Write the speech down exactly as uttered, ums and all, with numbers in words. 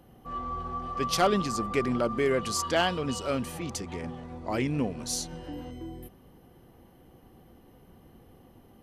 The challenges of getting Liberia to stand on its own feet again are enormous.